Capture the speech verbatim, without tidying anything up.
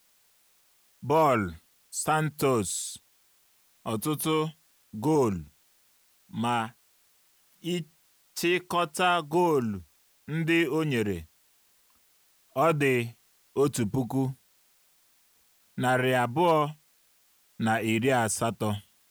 bọọlụ Santos, ọtụtụ goolu, ma ịchịkọta goolu ndị o nyere, ọ dị otu puku, narị abụọ na iri asatọ.